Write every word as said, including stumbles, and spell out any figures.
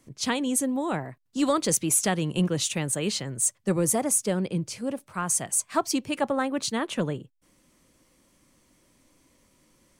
Chinese, and more. You won't just be studying English translations. The Rosetta Stone intuitive process helps you pick up a language naturally.